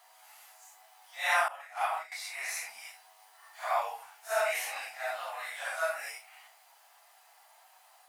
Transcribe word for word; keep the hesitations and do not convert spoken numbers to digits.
今天我哋搞呢個事嘅盛宴，求真理聖靈引導我哋在真理。